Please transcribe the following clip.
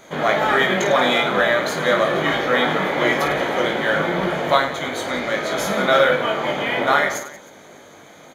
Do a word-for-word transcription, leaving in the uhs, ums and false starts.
like three to twenty-eight grams. So we have a huge range of weights we can put in here. Fine-tuned swing weights, just another nice